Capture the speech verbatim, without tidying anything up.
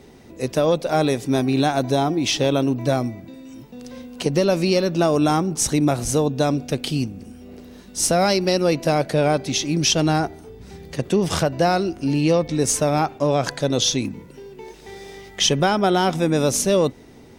את האות א' מהמילה אדם יישאר לנו דם. כדי להביא ילד לעולם צריכים מחזור דם תקיד. שרה אימנו הייתה עקרה תשעים שנה, כתוב חדל להיות לשרה אורח כנשים. כשבא המלאך ומבשר